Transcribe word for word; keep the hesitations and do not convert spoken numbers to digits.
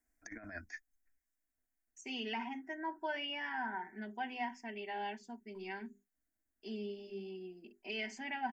prácticamente. Sí, la gente no podía, no podía salir a dar su opinión y, y eso era